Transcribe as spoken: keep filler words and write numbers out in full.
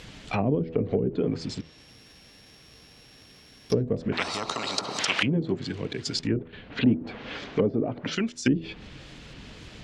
Aber Stand heute, und das ist ein Zeug, was mit der herkömmlichen Turbine, so wie sie heute existiert, fliegt. neunzehnhundertachtundfünfzig